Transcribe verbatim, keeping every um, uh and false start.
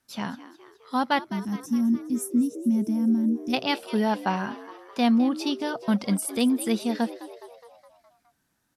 Tja, Robert Baratheon ist nicht mehr der Mann, der er früher war. Der mutige und instinktsichere